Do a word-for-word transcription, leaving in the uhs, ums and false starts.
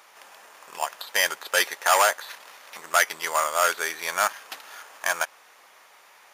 like standard speaker coax. You can make a new one of those easy enough. And